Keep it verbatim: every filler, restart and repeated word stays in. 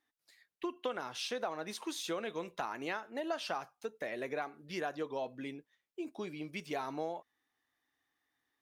Tutto nasce da una discussione con Tania nella chat Telegram di Radio Goblin, in cui vi invitiamo